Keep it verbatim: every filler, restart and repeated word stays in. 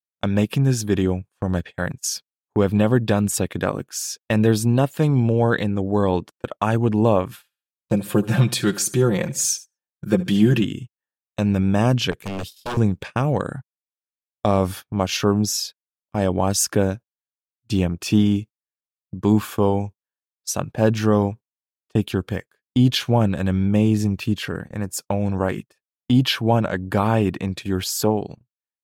I'm making this video for my parents, who have never done psychedelics, and there's nothing more in the world that I would love than for them to experience the beauty and the magic and the healing power of mushrooms, ayahuasca, D M T, Bufo, San Pedro, take your pick. Each one an amazing teacher in its own right. Each one a guide into your soul.